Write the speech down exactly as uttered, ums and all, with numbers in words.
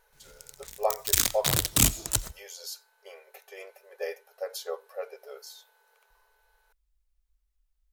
The flanked opponent uses ink to intimidate potential predators.